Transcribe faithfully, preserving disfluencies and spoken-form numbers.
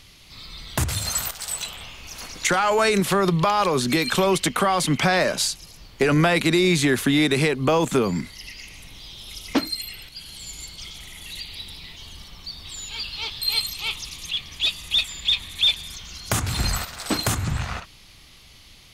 Try waiting for the bottles to get close to crossing paths. It'll make it easier for you to hit both of them.